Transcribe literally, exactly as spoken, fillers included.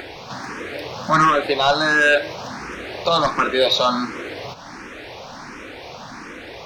Bueno, al final eh, todos los partidos son